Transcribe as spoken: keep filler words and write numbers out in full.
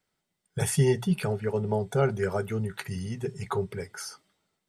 La cinétique environnementale des radionucléides est complexe.